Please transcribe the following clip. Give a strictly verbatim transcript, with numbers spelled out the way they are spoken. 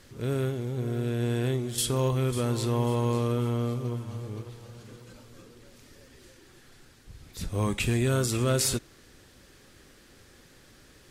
ای صاحب عزا تا کی از وصل